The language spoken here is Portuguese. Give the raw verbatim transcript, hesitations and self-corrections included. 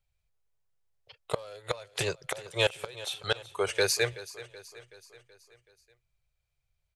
Qual, é- qual é que tinha- qual é que tinhas feito mesmo que eu esqueci?